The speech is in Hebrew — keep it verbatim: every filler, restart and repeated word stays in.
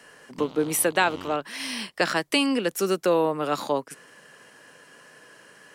במסעדה וכבר ככה טינג לצוד אותו מרחוק.